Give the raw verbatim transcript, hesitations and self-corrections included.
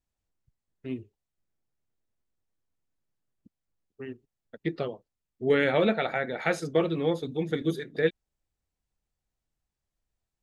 مم. مم. اكيد طبعا. وهقول لك على حاجه، حاسس برضو ان هو في الجون في الجزء الثالث